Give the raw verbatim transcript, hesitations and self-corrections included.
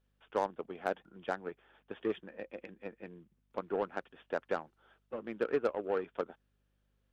storm that we had in January, the station in, in, in Bundoran had to step down. So, I mean, there is a worry for the